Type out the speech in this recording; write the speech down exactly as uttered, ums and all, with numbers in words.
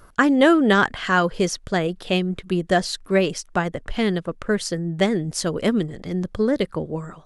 I know not how his play came to be thus graced by the pen of a person then so eminent in the political world.